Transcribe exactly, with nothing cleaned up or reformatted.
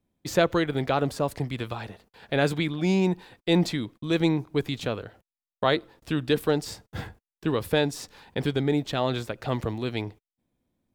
be separated, then God himself can be divided. And as we lean into living with each other, right, through difference, through offense, and through the many challenges that come from living